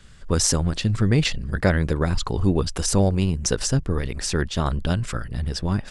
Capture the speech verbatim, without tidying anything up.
was so much information regarding the rascal who was the sole means of separating Sir John Dunfern and his wife.